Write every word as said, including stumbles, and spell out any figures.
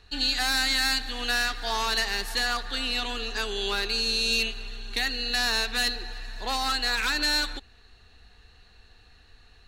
آياتنا قال أساطير الأولين كلا بل ران على